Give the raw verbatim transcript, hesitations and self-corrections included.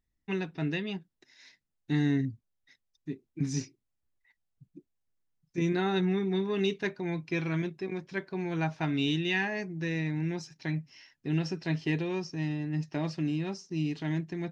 con la pandemia. Eh, sí, sí, sí, no, es muy, muy bonita, como que realmente muestra como la familia de unos, extran- de unos extranjeros en Estados Unidos y realmente